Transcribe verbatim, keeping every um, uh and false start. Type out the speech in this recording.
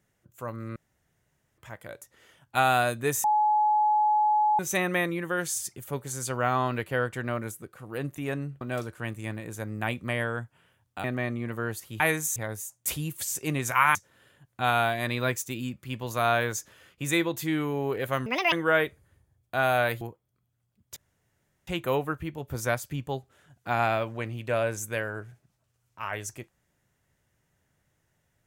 from Packet. Uh, this the Sandman universe, it focuses around a character known as the Corinthian. No, the Corinthian is a nightmare. Uh, Sandman universe, he has, he has teeths in his eyes, uh, and he likes to eat people's eyes. He's able to, if I'm remembering right, uh, take over people, possess people. Uh, when he does, their eyes get